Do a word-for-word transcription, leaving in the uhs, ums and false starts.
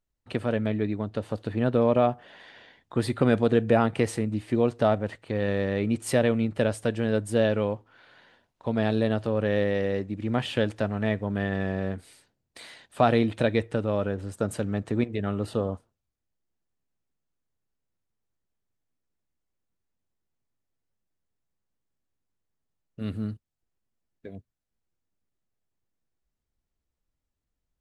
anche fare meglio di quanto ha fatto fino ad ora, così come potrebbe anche essere in difficoltà perché iniziare un'intera stagione da zero come allenatore di prima scelta non è come fare il traghettatore sostanzialmente, quindi non lo so. Mhm. Sì.